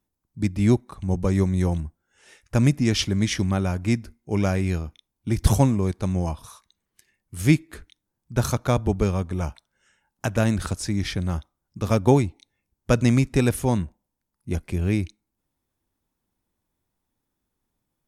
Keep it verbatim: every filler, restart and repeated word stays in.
בדיוק כמו ביום יום. תמיד יש למישהו מה להגיד או להעיר, לטחון לו את המוח. ויק דחקה בו ברגלה. עדיין חצי ישנה. דרגוי, פדנימי טלפון. יקירי.